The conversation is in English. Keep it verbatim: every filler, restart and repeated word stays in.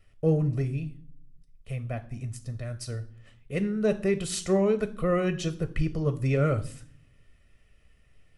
"Only," came back the instant answer, "in that they destroy the courage of the people of the earth."